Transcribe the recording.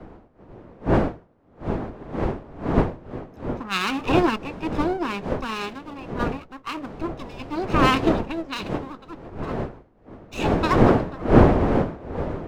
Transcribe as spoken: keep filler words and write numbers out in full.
À, ý là cái cái thứ mà của bà nó có liên quan đến đáp án một chút cho nên cái thứ hai cái thứ hai